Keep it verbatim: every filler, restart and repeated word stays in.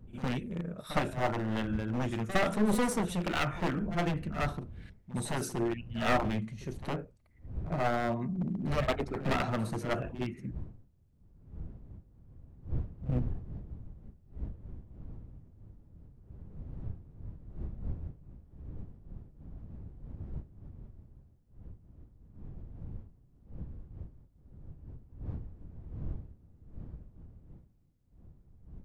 خلف هذا المجرم. فالمسلسل بشكل عام حلو. هذا يمكن آخر مسلسل عربي يمكن شفته. زي ما قلت لك ما أحلى مسلسلات حقيقتي.